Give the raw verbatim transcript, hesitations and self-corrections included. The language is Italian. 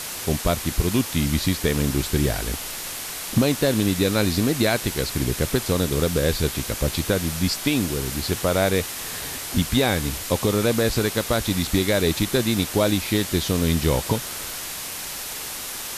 comparti produttivi, sistema industriale. Ma in termini di analisi mediatica, scrive Capezzone, dovrebbe esserci capacità di distinguere, di separare i piani. Occorrerebbe essere capaci di spiegare ai cittadini quali scelte sono in gioco